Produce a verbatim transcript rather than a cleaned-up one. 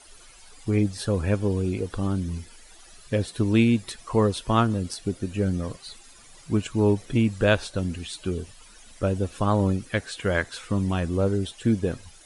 weighed so heavily upon me as to lead to correspondence with the generals, which will be best understood by the following extracts from my letters to them.